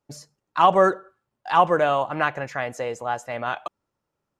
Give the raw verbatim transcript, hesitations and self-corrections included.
Albert Alberto. I'm not going to try and say his last name. I,